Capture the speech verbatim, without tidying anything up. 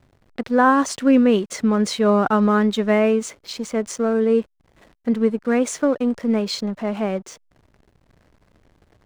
"At last we meet, Monsieur Armand Gervais," she said slowly, and with a graceful inclination of her head.